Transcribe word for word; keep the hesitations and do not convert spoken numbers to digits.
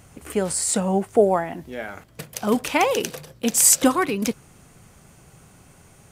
It feels so foreign. Yeah. Okay, it's starting to